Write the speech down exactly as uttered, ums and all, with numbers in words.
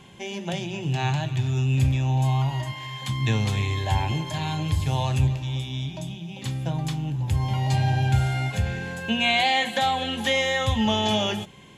Mấy ngã đường nhỏ đời lang thang tròn ký sông hồ, nghe dòng rêu mờ